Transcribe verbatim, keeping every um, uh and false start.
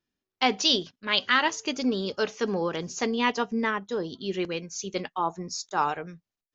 Ydy, mae aros gyda ni wrth y môr yn syniad ofnadwy i rywun sydd yn ofn storm.